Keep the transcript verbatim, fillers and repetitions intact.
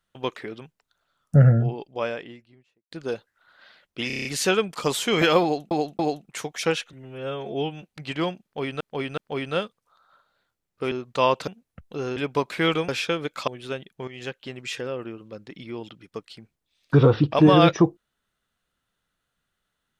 bakıyordum. Hı hı. O bayağı ilgimi çekti de. Bilgisayarım kasıyor ya. O- o- o- Çok şaşkınım ya. Oğlum giriyorum oyuna oyuna oyuna böyle dağıtan öyle bakıyorum aşağı ve o yüzden oynayacak yeni bir şeyler arıyorum ben de. İyi oldu bir bakayım. Grafikleri Ama çok